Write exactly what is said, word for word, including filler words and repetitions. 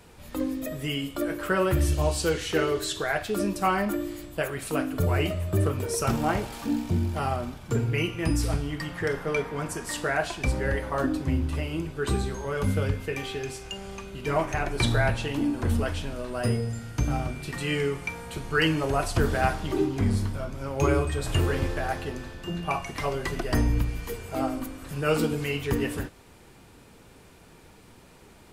The acrylics also show scratches in time that reflect white from the sunlight. Um, the maintenance on the U V acrylic, once it's scratched, is very hard to maintain versus your oil finishes. You don't have the scratching and the reflection of the light. Um, to do to bring the luster back, you can use um, an oil just to bring it back and pop the colors again. Um, and those are the major differences.